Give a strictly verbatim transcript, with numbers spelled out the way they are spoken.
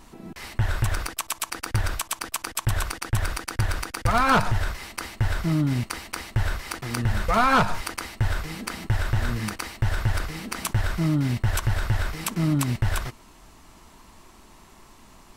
Ah! Mm. Ah! Mm. Mm.